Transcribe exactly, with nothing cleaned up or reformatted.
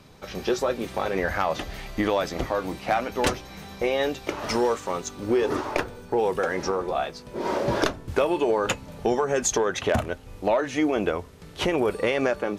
Just like you'd find in your house, utilizing hardwood cabinet doors and drawer fronts with roller bearing drawer glides. Double door, overhead storage cabinet, large view window, Kenwood A M F M